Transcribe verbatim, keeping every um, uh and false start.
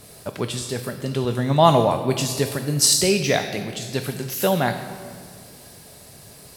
which is different than delivering a monologue, which is different than stage acting, which is different than film acting.